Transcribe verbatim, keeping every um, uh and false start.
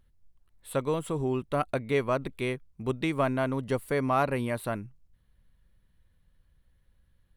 ਸਗੋਂ ਸਹੂਲਤਾਂ ਅੱਗੇ ਵਧ ਕੇ ਬੁੱਧੀਵਾਨਾਂ ਨੂੰ ਜੱਫੇ ਮਾਰ ਰਹੀਆਂ ਸਨ.